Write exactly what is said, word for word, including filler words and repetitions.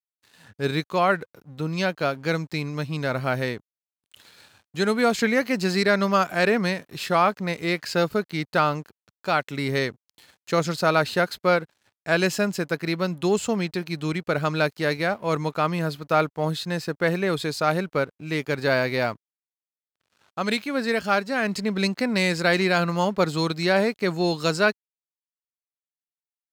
Record دنیا کا گرم تین مہینہ رہا ہے۔ جنوبی آسٹریلیا کے جزیرہ نما ایرے میں شارک نے ایک سرفر کی ٹانگ کاٹ لی ہے۔ چونسٹھ سالہ شخص پر ایلیسن سے تقریباً دو سو میٹر کی دوری پر حملہ کیا گیا اور مقامی ہسپتال پہنچنے سے پہلے اسے ساحل پر لے کر جایا گیا۔ امریکی وزیر خارجہ اینٹنی بلنکن نے اسرائیلی رہنماؤں پر زور دیا ہے کہ وہ غزہ